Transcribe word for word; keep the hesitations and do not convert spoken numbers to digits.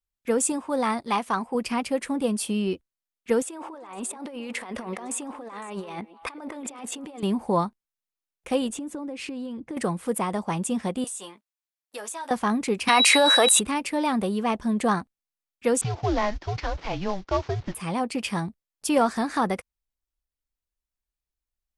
柔性护栏来防护叉车充电区域。柔性护栏相对于传统刚性护栏而言，它们更加轻便灵活，可以轻松地适应各种复杂的环境和地形，有效地防止叉车和其他车辆的意外碰撞。柔性护栏通常采用高分子材料制成，具有很好的